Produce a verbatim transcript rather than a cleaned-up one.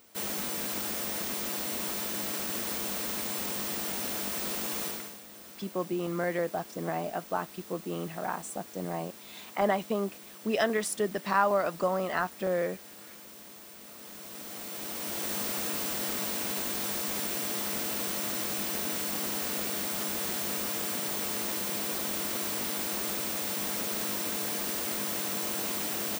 People being murdered left and right, of black people being harassed left and right. And I think we understood the power of going after